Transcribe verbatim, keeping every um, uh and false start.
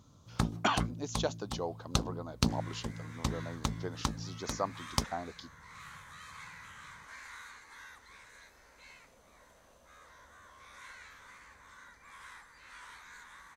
It's just a joke. I'm never gonna publish it. I'm never gonna even finish it. This is just something to kind of keep.